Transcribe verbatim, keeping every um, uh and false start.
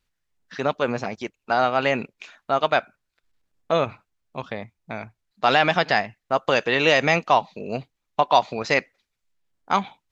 คือต้องเปิดเป็นภาษาอังกฤษแล้วเราก็เล่นเราก็แบบเออโอเคอ่าตอนแรกไม่เข้าใจเราเปิดไปเรื่อยๆแม่งกรอกหูพอกรอกหูเสร็จเอ้า